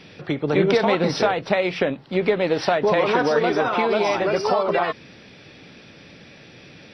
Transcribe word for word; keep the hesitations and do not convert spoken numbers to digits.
People that you give me the citation. You give me the citation well, where he repudiated the quote.